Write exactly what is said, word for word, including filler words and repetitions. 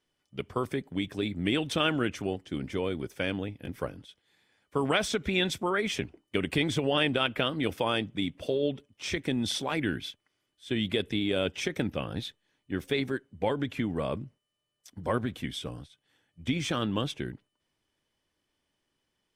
the perfect weekly mealtime ritual to enjoy with family and friends. For recipe inspiration, go to kings hawaiian dot com. You'll find the pulled chicken sliders. So you get the uh, chicken thighs, your favorite barbecue rub, barbecue sauce, Dijon mustard,